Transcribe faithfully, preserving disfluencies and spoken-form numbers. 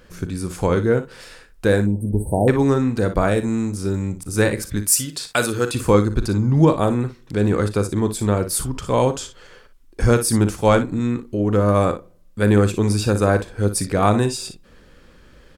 für diese Folge. Denn die Beschreibungen der beiden sind sehr explizit. Also hört die Folge bitte nur an, wenn ihr euch das emotional zutraut. Hört sie mit Freunden oder wenn ihr euch unsicher seid, hört sie gar nicht.